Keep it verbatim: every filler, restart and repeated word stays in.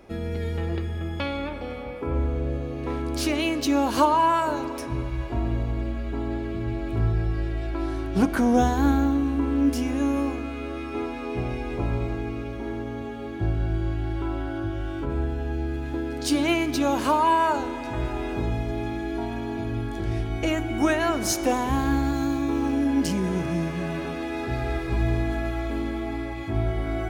Change your heart. Look around you. Change your heart. It will stand you.